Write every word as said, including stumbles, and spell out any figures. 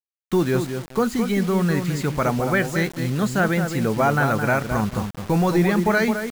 estudios, consiguiendo un edificio para moverse y no saben si lo van a lograr pronto. Como dirían por ahí,